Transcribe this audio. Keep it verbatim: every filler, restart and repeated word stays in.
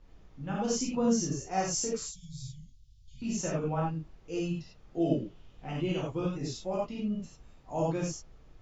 Number sequence is S six two zero three seven one eight zero and date of birth is fourteenth August